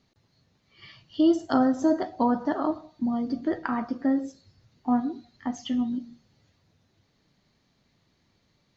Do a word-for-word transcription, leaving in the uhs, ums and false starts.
He is also the author of multiple articles on astronomy.